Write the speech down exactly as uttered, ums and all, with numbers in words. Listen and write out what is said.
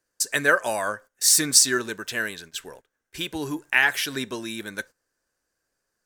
And there are sincere libertarians in this world. People who actually believe in the